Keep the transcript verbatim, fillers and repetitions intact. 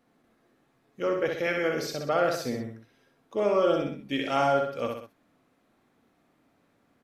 Your behavior is embarrassing. Go learn the art of